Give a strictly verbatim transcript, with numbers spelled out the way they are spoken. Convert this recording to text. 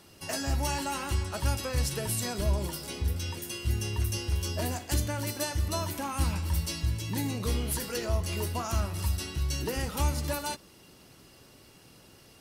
Él vuela a través del cielo. Él está libre, flota, ningún se preocupa. Lejos de la